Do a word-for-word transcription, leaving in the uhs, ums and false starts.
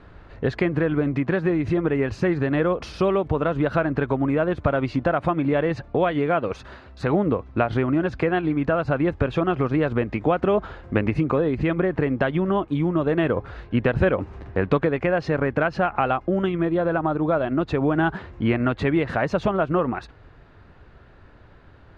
es que entre el veintitrés de diciembre y el seis de enero solo podrás viajar entre comunidades para visitar a familiares o allegados. Segundo, las reuniones quedan limitadas a diez personas los días veinticuatro, veinticinco de diciembre, treinta y uno y uno de enero. Y tercero, el toque de queda se retrasa a la una y media de la madrugada en Nochebuena y en Nochevieja. Esas son las normas.